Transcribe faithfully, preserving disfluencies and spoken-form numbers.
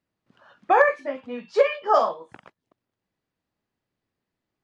Birds make new jingles!